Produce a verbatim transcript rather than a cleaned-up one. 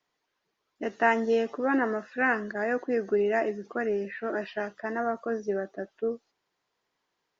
Yatangiye kubona amafaranga yo kwigurira ibikoresho ashaka n'abakozi batatu.